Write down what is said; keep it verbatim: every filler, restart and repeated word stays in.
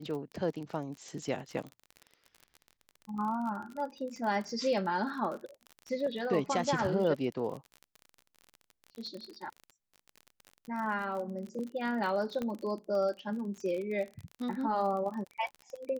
就特定放一次假这样。啊，那听起来其实也蛮好的。其实我觉得我对，放假期假，我就觉特得别多。确实是这样。那我们今天聊了这么多的传统节日，然嗯哼，后我很开心跟你